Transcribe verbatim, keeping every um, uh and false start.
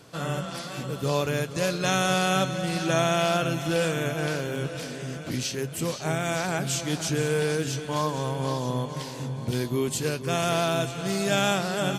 داره دلم میلرزه پیش تو اشک چشمام بگو چقدر میارزه